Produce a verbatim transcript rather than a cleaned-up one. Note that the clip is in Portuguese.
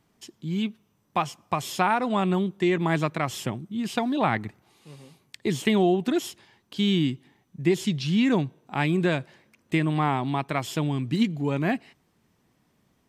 e pas- passaram a não ter mais atração. E isso é um milagre. Uhum. Existem outras que decidiram, ainda tendo uma, uma atração ambígua, né?